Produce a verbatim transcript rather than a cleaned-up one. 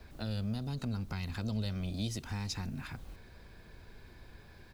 เออแม่บ้านกำลังไปนะครับโรงแรมมียี่สิบห้าชั้นนะครับ